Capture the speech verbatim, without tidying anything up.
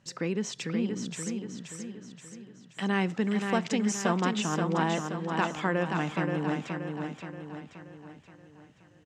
greatest dreams. Greatest dreams. And I've been reflecting, been reflecting so much on so what, much on what that part of my family went through.